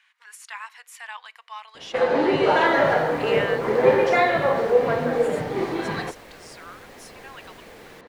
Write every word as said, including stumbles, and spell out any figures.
The staff had set out like a bottle of champagne and some, like some desserts, you know, like a little